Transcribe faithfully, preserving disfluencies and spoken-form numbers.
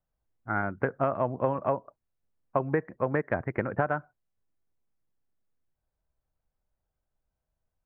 À, tự, ờ, ông, ông ông ông biết ông biết cả thiết kế nội thất á?